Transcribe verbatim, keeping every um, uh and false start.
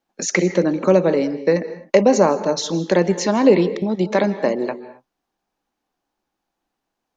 scritta da Nicola Valente, è basata su un tradizionale ritmo di tarantella.